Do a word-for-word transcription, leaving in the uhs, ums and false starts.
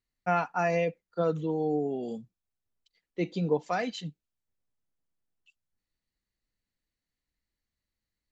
a, a época do The King of Fight?